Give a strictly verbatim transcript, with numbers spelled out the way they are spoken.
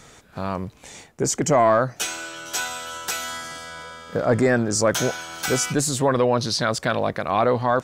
Um, this guitar, again, is like, this, this is one of the ones that sounds kind of like an auto harp.